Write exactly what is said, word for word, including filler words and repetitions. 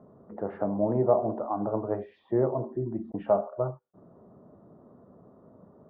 Peter Schamoni war unter anderem Regisseur und Filmwissenschaftler.